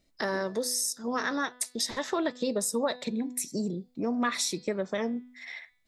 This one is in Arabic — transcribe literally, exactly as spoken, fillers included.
آه بص، هو انا مش عارفه اقول لك ايه، بس هو كان يوم تقيل، يوم محشي كده، فاهم؟